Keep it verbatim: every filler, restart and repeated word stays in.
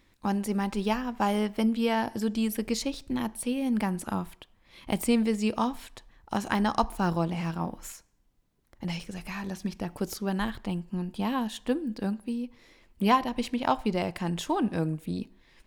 Und sie meinte, ja, weil wenn wir so diese Geschichten erzählen ganz oft, erzählen wir sie oft aus einer Opferrolle heraus. Und da habe ich gesagt, ja, lass mich da kurz drüber nachdenken. Und ja, stimmt, irgendwie, ja, da habe ich mich auch wieder erkannt, schon irgendwie.